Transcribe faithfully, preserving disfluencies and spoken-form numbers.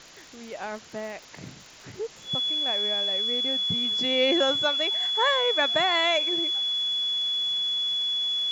We are back. Talking like we are like radio D Js or something. Hi, we're back.